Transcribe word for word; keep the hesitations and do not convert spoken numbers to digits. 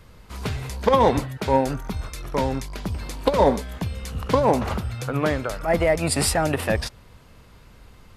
Boom, boom, boom, boom, boom, and land on it. My dad uses sound effects.